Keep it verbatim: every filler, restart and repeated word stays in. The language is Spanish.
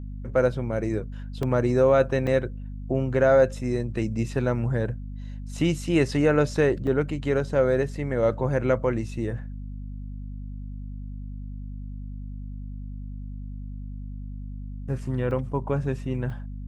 para su marido. Su marido va a tener un grave accidente y dice la mujer, sí, sí, eso ya lo sé. Yo lo que quiero saber es si me va a coger la policía. La señora un poco asesina.